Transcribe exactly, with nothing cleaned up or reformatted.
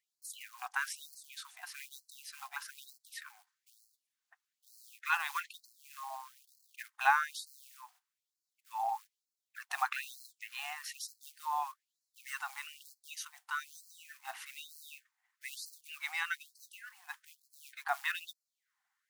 tratar si, si esos me hacen X, no me hacen X, o y claro, igual que quiero, quiero planes, quiero, quiero el tema que hay experiencias, quiero idea también y eso que está ahí, y al fin y me dijeron que me iban a criticar y después que cambiaron